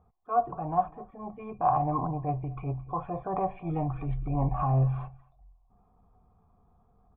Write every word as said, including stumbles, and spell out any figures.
Dort übernachteten sie bei einem Universitätsprofessor, der vielen Flüchtlingen half.